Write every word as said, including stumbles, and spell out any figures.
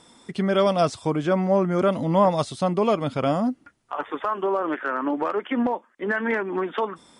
که میرون از خارج مال میورن اونا هم اساسا دلار میخرن؟ اساسا دلار میخرن و برای که ما اینا می مثال